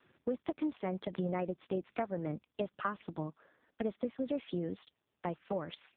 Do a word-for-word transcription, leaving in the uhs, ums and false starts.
with the consent of the United States government, if possible, but if this was refused, by force.